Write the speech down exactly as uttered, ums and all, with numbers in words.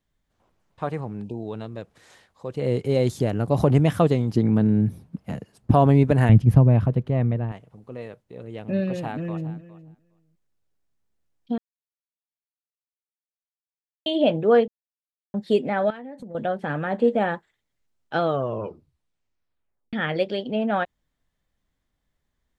เท่าที่ผมดูนะแบบโค้ดที่ เอ ไอ เขียนแล้วก็คนที่ไม่เข้าใจจริงๆมันเอ่อพอมันมีปัญหาจริงซอฟต์แวร์เขาจะแก้ไม่ได้ผมก็เลยแบบเออยังอืมก็ช้าอืมก่อนที่เห็นด้วยคิดนะว่าถ้าสมมติเราสามารถที่จะเอ่อหาเล็กๆน้อย